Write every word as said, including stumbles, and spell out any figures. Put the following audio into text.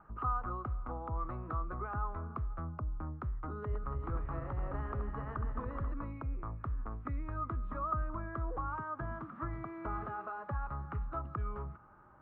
puddles forming on the ground. Lift your head and dance with me. Feel the joy, we're wild and free. Ba-da-ba-da.